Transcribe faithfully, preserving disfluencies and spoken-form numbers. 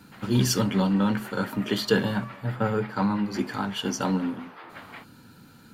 In Paris und London veröffentlichte er mehrere kammermusikalische Sammlungen.